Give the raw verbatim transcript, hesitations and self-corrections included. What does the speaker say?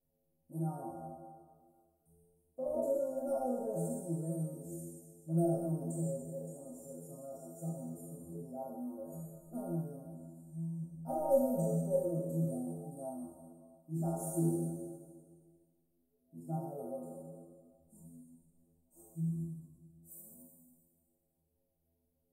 Now, but ultimately, we're not really going to see the range, no matter who we take at twenty-six, unless it's something that's completely out of nowhere. I don't really need to get rid of do that, you know. He's not stupid. He's not very working.